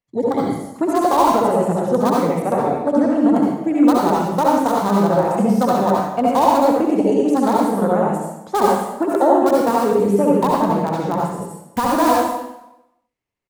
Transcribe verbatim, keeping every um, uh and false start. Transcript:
With Twins, Twins has all the dresses and essentials you'll want to expect, like European linen, premium love fashion, button style county leather bags, and so much more. And it's all for fifty to eighty percent less than similar brands. Plus, Twins' own work factory is safe with all kinds of factory processes. Pack it out!